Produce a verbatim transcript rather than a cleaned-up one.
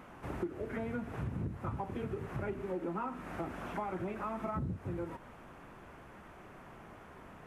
kunnen opnemen. Nou, afdelen de prijzing over Den Haag. Uh, zwaar geen aanvraag. En dan